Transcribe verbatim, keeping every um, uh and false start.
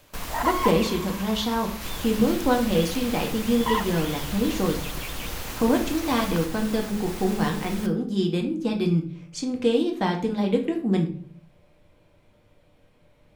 Bất kể sự thật ra sao, thì mối quan hệ xuyên đại tây dương bây giờ là thế rồi. Hầu hết chúng ta đều quan tâm cuộc khủng hoảng ảnh hưởng gì đến gia đình, sinh kế và tương lai đất nước mình.